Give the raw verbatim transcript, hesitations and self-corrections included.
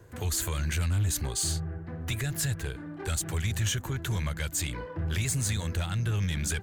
Drucksvollen Journalismus. Die Gazette, das politische Kulturmagazin. Lesen Sie unter anderem im September